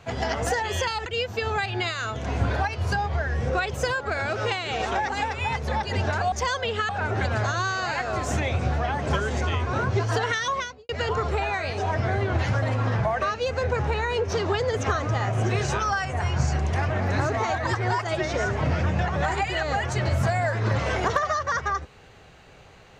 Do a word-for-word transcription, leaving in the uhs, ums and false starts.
So, so how do you feel right now? Quite sober. Quite sober, okay. My hands are getting cold. Tell me how. Ah. Practicing. Practicing. So how have you been preparing? How have you been preparing to win this contest? Visualization. Okay, visualization. I ate a bunch of dessert.